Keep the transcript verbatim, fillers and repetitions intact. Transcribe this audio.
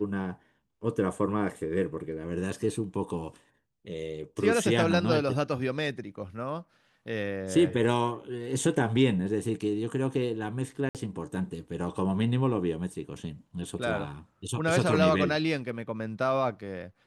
una otra forma de acceder, porque la verdad es que es un poco eh, Sí, ahora se está prusiano, hablando ¿no? de los datos biométricos, ¿no? Sí, Eh, pero eh, eso también, es decir, que yo creo que la mezcla es importante, pero como mínimo lo biométrico, sí, es Claro. otra, es, o- Una es vez otro hablaba con nivel. alguien que me comentaba que